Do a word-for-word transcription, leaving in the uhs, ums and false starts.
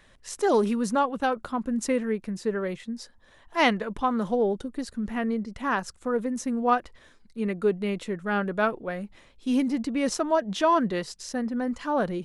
Still, he was not without compensatory considerations, and, upon the whole, took his companion to task for evincing what, in a good-natured roundabout way, he hinted to be a somewhat jaundiced sentimentality.